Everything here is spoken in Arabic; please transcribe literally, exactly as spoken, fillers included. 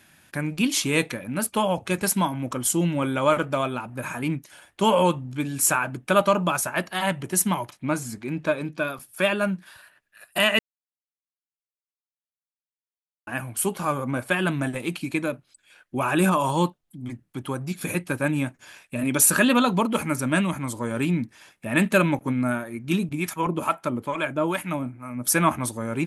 كان جيل شياكة، الناس تقعد كده تسمع ام كلثوم ولا وردة ولا عبد الحليم، تقعد بالساعة بالثلاث اربع ساعات قاعد بتسمع وبتتمزج. انت انت فعلا قاعد معاهم. صوتها م- فعلا ملائكي كده، وعليها اهات بت- بتوديك في حتة تانية يعني. بس خلي بالك برضو احنا زمان واحنا صغيرين، يعني انت لما كنا الجيل الجديد برضو حتى اللي طالع ده، واحنا نفسنا واحنا صغيرين